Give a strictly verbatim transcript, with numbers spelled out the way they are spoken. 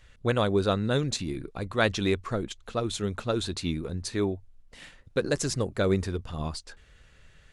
When I was unknown to you, I gradually approached closer and closer to you until... But let us not go into the past.